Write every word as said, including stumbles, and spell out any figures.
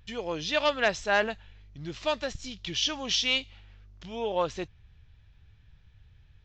sur Jérôme Lassalle, une fantastique chevauchée pour cette